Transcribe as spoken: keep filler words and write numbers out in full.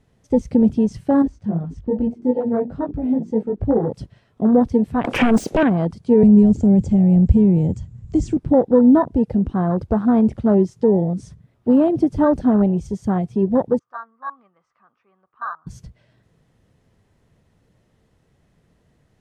This committee's first task will be to deliver a comprehensive report on what in fact transpired during the authoritarian period. This report will not be compiled behind closed doors. We aim to tell Taiwanese society what was done wrong in this country in the past,